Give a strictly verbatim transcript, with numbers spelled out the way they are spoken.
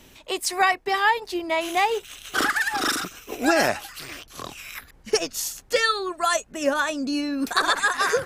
It's right behind you, Nene. Where? It's still right behind you.